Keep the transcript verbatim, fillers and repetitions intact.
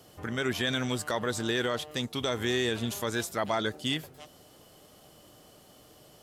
Primeiro gênero musical brasileiro, eu acho que tem tudo a ver a gente fazer esse trabalho aqui.